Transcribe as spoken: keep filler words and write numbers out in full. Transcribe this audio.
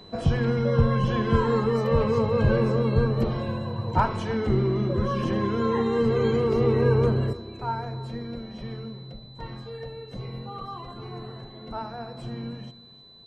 choose you. I choose you. I choose you. I choose you. I choose you.